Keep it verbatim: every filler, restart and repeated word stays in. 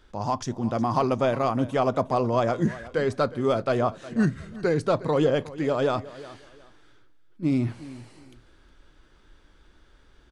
Pahaksi kun tämä halveeraa nyt jalkapalloa ja yhteistä työtä ja yhteistä projektia ja... Niin...